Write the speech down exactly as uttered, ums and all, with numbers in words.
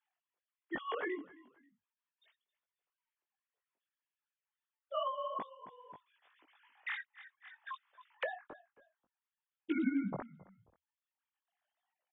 Trời